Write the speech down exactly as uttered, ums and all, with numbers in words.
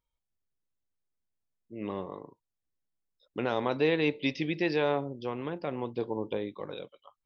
না, মানে আমাদের এই পৃথিবীতে যা জন্মায় তার মধ্যে কোনোটাই করা যাবে না।